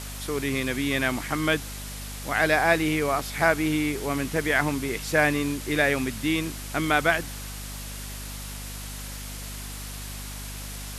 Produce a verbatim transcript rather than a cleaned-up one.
رسوله نبينا محمد وعلى آله وأصحابه ومن تبعهم بإحسان إلى يوم الدين. أما بعد،